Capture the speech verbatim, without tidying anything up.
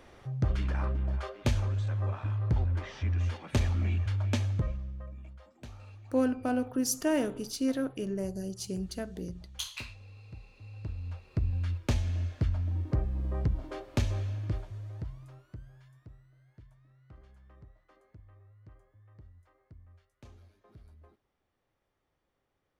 Et là, sans le savoir, empêché de se refermer. Pol palo Kristayo kichiro ilega ichieng' chabed.